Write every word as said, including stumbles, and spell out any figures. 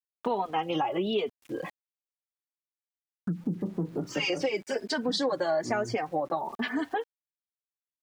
不哪里来的叶子？所以所以这这不是我的消遣活动。